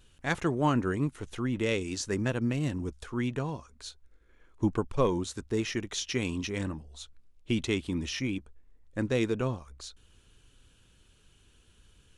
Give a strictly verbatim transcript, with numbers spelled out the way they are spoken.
After wandering for three days, they met a man with three dogs, who proposed that they should exchange animals, he taking the sheep and they the dogs.